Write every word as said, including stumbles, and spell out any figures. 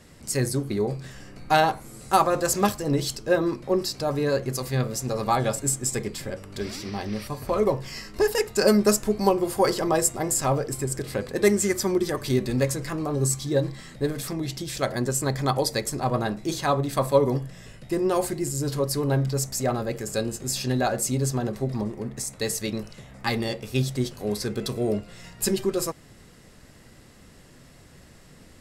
Cesurio. Äh, aber das macht er nicht. Ähm, und da wir jetzt auf jeden Fall wissen, dass er Wahlgras ist, ist er getrappt durch meine Verfolgung. Perfekt. Ähm, das Pokémon, wovor ich am meisten Angst habe, ist jetzt getrappt. Er denkt sich jetzt vermutlich, okay, den Wechsel kann man riskieren. Der wird vermutlich Tiefschlag einsetzen, dann kann er auswechseln. Aber nein, ich habe die Verfolgung. Genau für diese Situation, damit das Psyana weg ist, denn es ist schneller als jedes meiner Pokémon und ist deswegen eine richtig große Bedrohung. Ziemlich gut, dass das